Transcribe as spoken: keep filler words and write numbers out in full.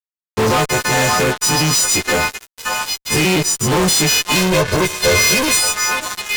была такая характеристика. Ты носишь имя будто жизнь,